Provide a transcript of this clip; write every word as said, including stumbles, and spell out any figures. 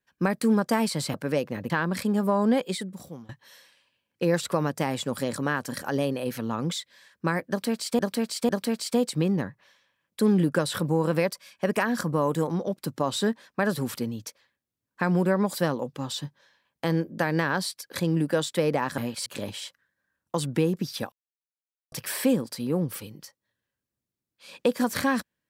Maar toen Matthijs en zij per week naar de kamer gingen wonen, is het begonnen. Eerst kwam Matthijs nog regelmatig alleen even langs, maar dat werd, ste- dat werd, ste- dat werd steeds minder. Toen Lucas geboren werd, heb ik aangeboden om op te passen, maar dat hoefde niet. Haar moeder mocht wel oppassen. En daarnaast ging Lucas twee dagen naar de crash. Als babytje. Wat ik veel te jong vind. Ik had graag